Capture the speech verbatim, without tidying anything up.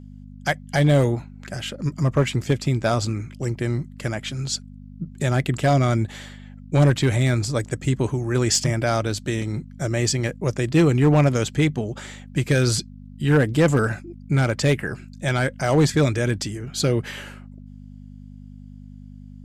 I, I know, gosh, I'm, I'm approaching fifteen thousand LinkedIn connections, and I could count on one or two hands, like the people who really stand out as being amazing at what they do. And you're one of those people because you're a giver, not a taker. And I, I always feel indebted to you. So